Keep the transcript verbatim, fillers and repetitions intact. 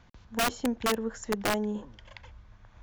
восемь первых свиданий